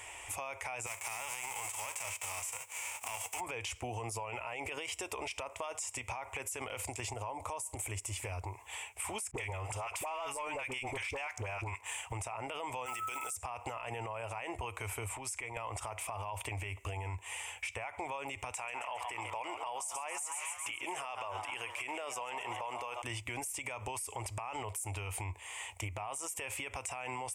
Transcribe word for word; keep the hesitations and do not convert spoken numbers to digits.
Kaiser-Karl-Ring und Reuterstraße. Auch Umweltspuren sollen eingerichtet und stadtweit die Parkplätze im öffentlichen Raum kostenpflichtig werden. Fußgänger und Radfahrer sollen dagegen gestärkt werden. Unter anderem wollen die Bündnispartner eine neue Rheinbrücke für Fußgänger und Radfahrer auf den Weg bringen. Stärken wollen die Parteien auch den Bonn-Ausweis. Die Inhaber und ihre Kinder sollen in Bonn deutlich günstiger Bus und Bahn nutzen dürfen. Die Basis der vier Parteien muss